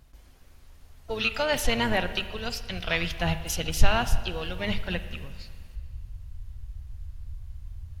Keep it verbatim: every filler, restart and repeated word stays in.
Publicó decenas de artículos en revistas especializadas y volúmenes colectivos.